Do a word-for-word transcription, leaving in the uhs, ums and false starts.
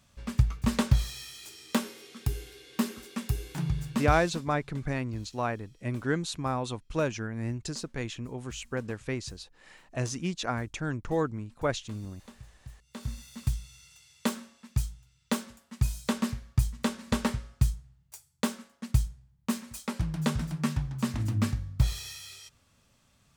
The eyes of my companions lighted, and grim smiles of pleasure and anticipation overspread their faces, as each eye turned toward me questioningly.